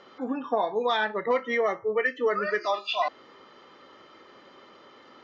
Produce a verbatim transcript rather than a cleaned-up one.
กูเพิ่งขอเมื่อวานขอโทษทีว่ะกูไม่ได้ชวนมึงไปตอนขอ